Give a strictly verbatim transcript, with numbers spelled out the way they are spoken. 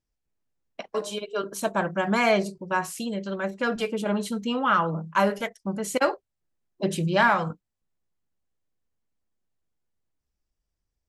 É o dia que eu separo para médico, vacina e tudo mais, porque é o dia que eu geralmente não tenho aula. Aí o que é que aconteceu? Eu tive aula.